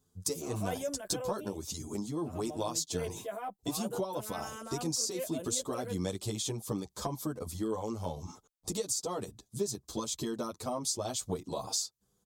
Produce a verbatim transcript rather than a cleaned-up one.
day and night to partner with you in your weight loss journey. If you qualify, they can safely prescribe you medication from the comfort of your own home. To get started, visit plushcare.com slash weight loss.